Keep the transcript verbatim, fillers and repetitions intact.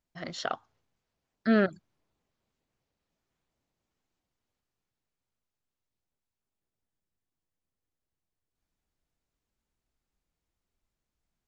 很少。嗯